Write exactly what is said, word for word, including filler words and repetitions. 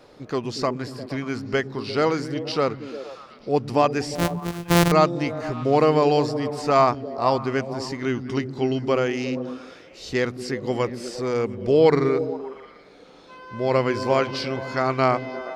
Od osamnaest i trinaest Beko Železničar, od dvadeset Radnik Morava Loznica, a od devetnaest igraju Klik Kolubara i Hercegovac Bor, Morava iz Vladičinog Hana,